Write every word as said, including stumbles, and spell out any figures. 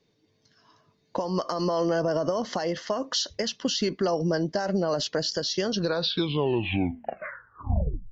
Com amb el navegador Firefox, és possible augmentar-ne les prestacions gràcies a la zip.